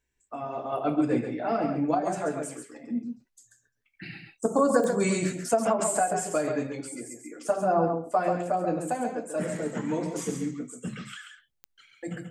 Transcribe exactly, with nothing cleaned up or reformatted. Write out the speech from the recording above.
uh, a good idea. I mean, why is hardness retained? Suppose that we somehow satisfy the new C S T, or somehow find, found an assignment that satisfies most of the new concepts. Like,